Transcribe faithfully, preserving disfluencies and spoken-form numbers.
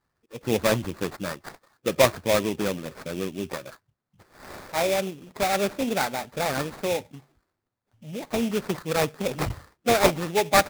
Of course, I can say snake. But butterfly will be on the list, so we'll, we'll get it. I, um, so I was thinking about that today, and I just thought, what anglerfish would I pick? Not anglerfish, what butterfly